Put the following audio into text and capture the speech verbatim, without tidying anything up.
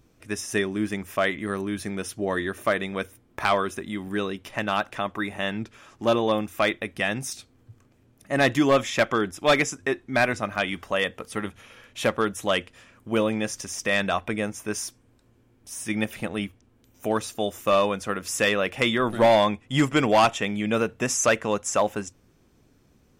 This is a losing fight. You are losing this war. You're fighting with powers that you really cannot comprehend, let alone fight against. And I do love Shepard's, well, I guess it matters on how you play it, but sort of Shepard's, like, willingness to stand up against this significantly forceful foe and sort of say, like, hey, you're right. wrong. You've been watching. You know that this cycle itself is